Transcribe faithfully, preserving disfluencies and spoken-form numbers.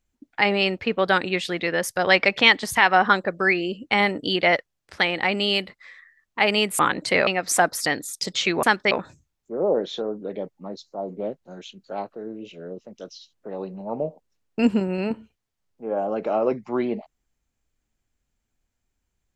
I mean, people don't usually do this, but like I can't just have a hunk of brie and eat it plain. I need I need on too of substance to chew on. Something. Sure. So like a nice baguette or some crackers, or I think that's fairly normal. Hmm. Yeah, like I like brie and